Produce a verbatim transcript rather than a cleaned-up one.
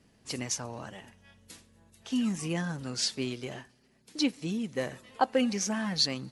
nessa hora. Quinze anos, filha, de vida, aprendizagem,